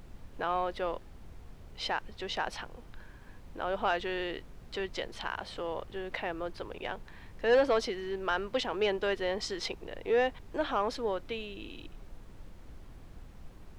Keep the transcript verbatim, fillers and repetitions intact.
然后就下就下场，然后后来就是就是检查说就是看有没有怎么样。可是那时候其实蛮不想面对这件事情的，因为那好像是我第